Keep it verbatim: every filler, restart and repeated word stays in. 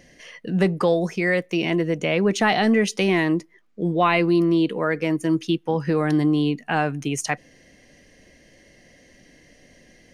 the goal here at the end of the day, which I understand why we need organs and people who are in the need of these types